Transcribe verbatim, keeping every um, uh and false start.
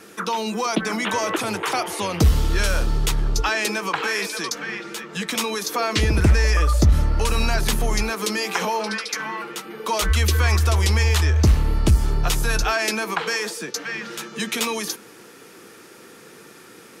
Don't work, then we gotta turn the taps on. Yeah, I ain't never basic. You can always find me in the latest. All them nights before we never make it home. Gotta give thanks that we made it. I said I ain't never basic. You can always